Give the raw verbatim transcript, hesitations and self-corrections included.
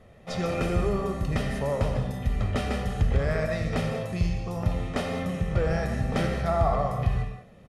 You're looking for burning people, burning the car.